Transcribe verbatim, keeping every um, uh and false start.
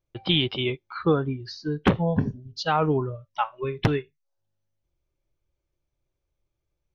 弟弟克里斯托弗加入了党卫队。